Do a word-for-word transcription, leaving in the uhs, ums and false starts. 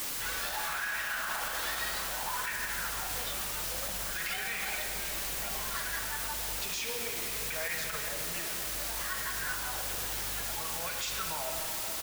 show me guys got in you. We watched them all.